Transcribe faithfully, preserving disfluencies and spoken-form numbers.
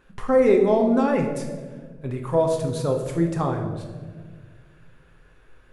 praying all night. And he crossed himself three times.